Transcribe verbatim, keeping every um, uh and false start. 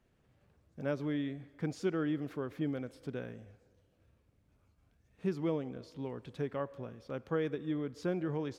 And as we consider even for a few minutes today, His willingness, Lord, to take our place, I pray that you would send your Holy